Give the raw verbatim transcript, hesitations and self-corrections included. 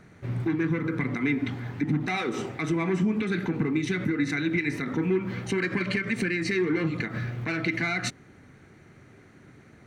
un mejor departamento. Diputados, asumamos juntos el compromiso de priorizar el bienestar común sobre cualquier diferencia ideológica para que cada